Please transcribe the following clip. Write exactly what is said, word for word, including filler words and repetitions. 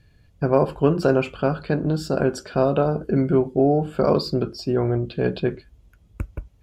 Er war aufgrund seiner Sprachkenntnisse als Kader im Büro für Außenbeziehungen tätig.